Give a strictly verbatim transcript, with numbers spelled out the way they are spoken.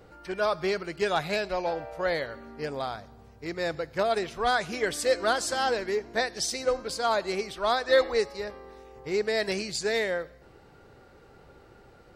to not be able to get a handle on prayer in life. Amen. But God is right here, sitting right side of you. Pat the seat on beside you. He's right there with you. Amen. He's there.